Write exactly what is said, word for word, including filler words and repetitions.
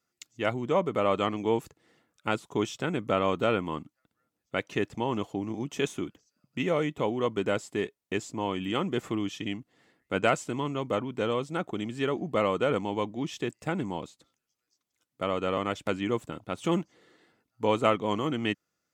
یهودا به برادران گفت از کشتن برادرمان و کتمان خون او چه سود؟ بیایید تا او را به دست اسماعیلیان بفروشیم و دستمان را بر او دراز نکنیم، زیرا او برادر ما و گوشت تن ماست. برادرانش پذیرفتند. پس چون بازرگانان